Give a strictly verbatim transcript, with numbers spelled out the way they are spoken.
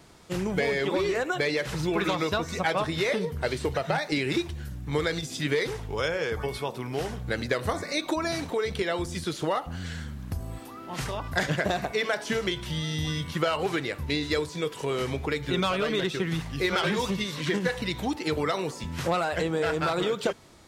nouveaux ben qui oui, reviennent. Ben il y a toujours le, le petit Adrien avec son papa, Eric, mon ami Sylvain. Ouais, bonsoir tout le monde. L'ami d'enfance. Et Colin, Colin qui est là aussi ce soir. Bonsoir. Et Mathieu, mais qui, qui va revenir. Mais il y a aussi notre mon collègue de. Et Mario, travail, mais Mathieu. Il est chez lui. Il et Mario, qui, j'espère qu'il écoute, et Roland aussi. Voilà, et, et Mario qui a